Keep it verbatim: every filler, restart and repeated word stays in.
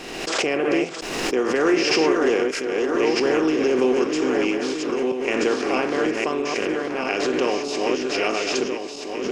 canopy. They're very short-lived. They rarely live over two weeks, and their primary function as adults is just to